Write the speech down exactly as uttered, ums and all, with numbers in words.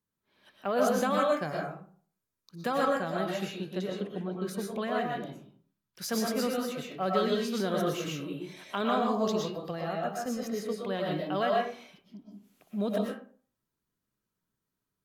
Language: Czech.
Ale zdaleka, zdaleka ne všichni, kteří o tom komentují, jsou plejadi. To se musí rozlišit, ale dělí to nerozlišují. Ano, hovoří o plejad, tak si myslí, jsou plejadi, ale model